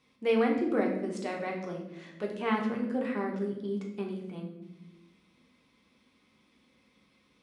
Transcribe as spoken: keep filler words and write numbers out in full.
They went to breakfast directly, but Catherine could hardly eat anything.